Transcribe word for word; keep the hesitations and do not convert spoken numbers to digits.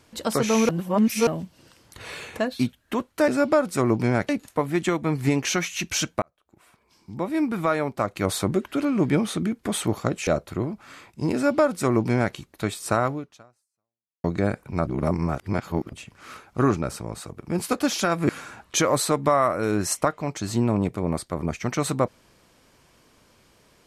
osobą wąsą. Też? I tutaj za bardzo lubię, jak powiedziałbym, w większości przypadków. Bowiem bywają takie osoby, które lubią sobie posłuchać wiatru i nie za bardzo lubią, jak ktoś cały czas mogę naduram chodzi. Różne są osoby. Więc to też trzeba wy... Czy osoba z taką, czy z inną niepełnosprawnością, czy osoba